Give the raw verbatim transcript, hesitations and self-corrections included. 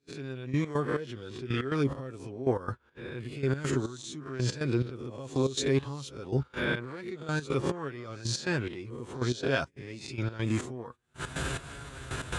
in a New York regiment in the early part of the war, and became afterwards superintendent of the Buffalo State Hospital, and recognized authority on insanity before his death in eighteen ninety-four.